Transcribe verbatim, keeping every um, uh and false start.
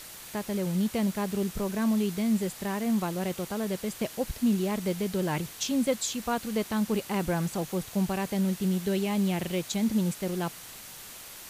Statele Unite în cadrul programului de înzestrare în valoare totală de peste opt miliarde de dolari. cincizeci și patru de tancuri Abrams au fost cumpărate în ultimii doi ani, iar recent Ministerul